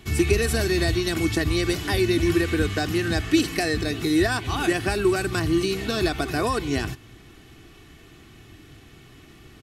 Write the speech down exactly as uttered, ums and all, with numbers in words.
Si querés adrenalina, mucha nieve, aire libre, pero también una pizca de tranquilidad, viajá al lugar más lindo de la Patagonia.